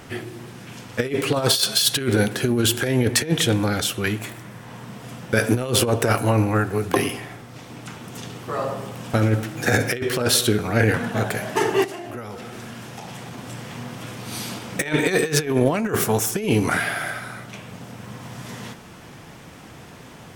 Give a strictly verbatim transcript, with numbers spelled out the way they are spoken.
A-plus student who was paying attention last week that knows what that one word would be? Grow. A-plus student right here. Okay. Grow. And it is a wonderful theme.